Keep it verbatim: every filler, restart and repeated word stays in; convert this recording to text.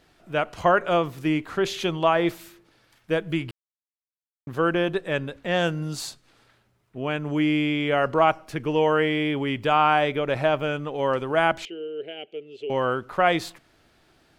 that part of the Christian life that begins converted and ends when we are brought to glory, we die, go to heaven, or the rapture happens, or Christ